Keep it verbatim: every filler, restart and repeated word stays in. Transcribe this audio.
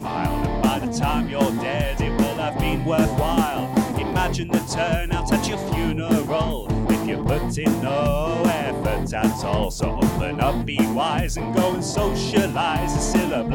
And by the time you're dead, it will have been worthwhile. Imagine the turnout at your funeral if you put in no effort at all. So open up, be wise, and go and socialize. It's still a